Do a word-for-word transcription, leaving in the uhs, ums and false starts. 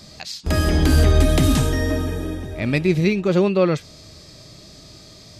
En veinticinco segundos los